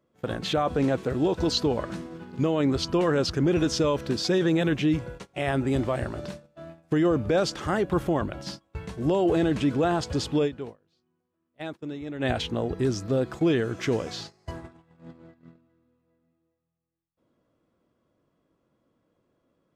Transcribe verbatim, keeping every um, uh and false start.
And shopping at their local store, knowing the store has committed itself to saving energy and the environment. For your best high performance, low energy glass display doors, Anthony International is the clear choice.